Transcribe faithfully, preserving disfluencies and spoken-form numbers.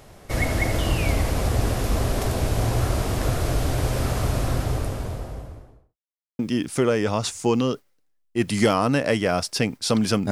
I føler, I har også fundet et hjørne af jeres ting, som ligesom